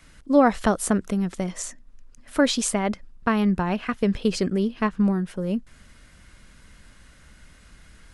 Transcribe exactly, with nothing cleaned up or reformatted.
Laura felt something of this, for she said, by and by, half impatiently, half mournfully,